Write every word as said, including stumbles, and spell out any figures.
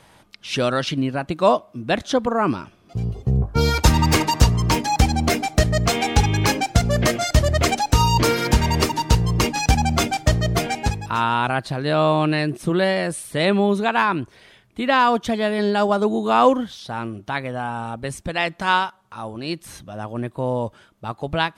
Xorosin Irratiko bertso programa. Arratsaldeon entzule, zemuz gara. Tira, otsailaren laua dugu gaur, Santageda bezpera eta haunitz, badagoneko bakoplak